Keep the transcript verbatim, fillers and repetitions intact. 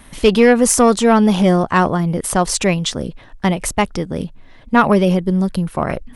figure of a soldier on the hill outlined itself strangely, unexpectedly, not where they had been looking for it.